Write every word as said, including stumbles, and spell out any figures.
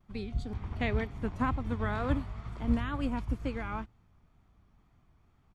Beach. Okay, we're at the top of the road, and now we have to figure out